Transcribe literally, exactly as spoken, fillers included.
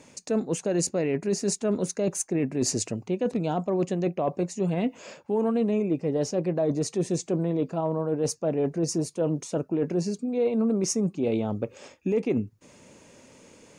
System, उसका respiratory system, उसका excretory system, ठीक है। तो यहाँ पर वो चंद एक टॉपिक्स जो हैं वो उन्होंने नहीं लिखे, जैसा कि डाइजेस्टिव सिस्टम नहीं लिखा उन्होंने, रेस्पिरेटरी सिस्टम, सर्कुलेटरी सिस्टम, ये इन्होंने मिसिंग किया यहाँ पे। लेकिन